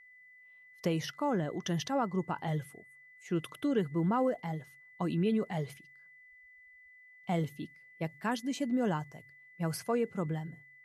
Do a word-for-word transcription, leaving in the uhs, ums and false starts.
W tej szkole uczęszczała grupa elfów, wśród których był mały elf o imieniu Elfik. Elfik, jak każdy siedmiolatek, miał swoje problemy.